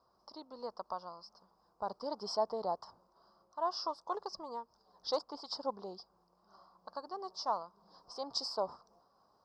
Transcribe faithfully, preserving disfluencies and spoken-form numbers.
Три билета, пожалуйста. Партер, десятый ряд. Хорошо, сколько с меня? Шесть тысяч рублей. А когда начало? В семь часов.